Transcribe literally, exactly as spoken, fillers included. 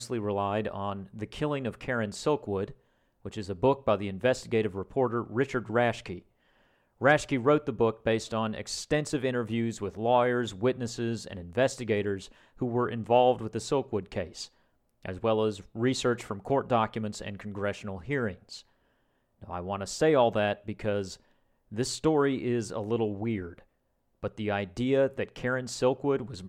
relied on The Killing of Karen Silkwood, which is a book by the investigative reporter Richard Rashke. Rashke wrote the book based on extensive interviews with lawyers, witnesses, and investigators who were involved with the Silkwood case, as well as research from court documents and congressional hearings. Now, I want to say all that because this story is a little weird, but the idea that Karen Silkwood was